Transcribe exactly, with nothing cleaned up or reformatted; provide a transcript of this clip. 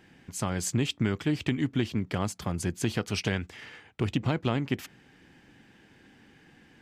sei es nicht möglich, den üblichen Gastransit sicherzustellen. Durch die Pipeline geht